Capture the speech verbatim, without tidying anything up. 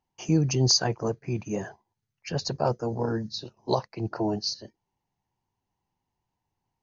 Huge encyclopedia, just about the words luck and coincidence.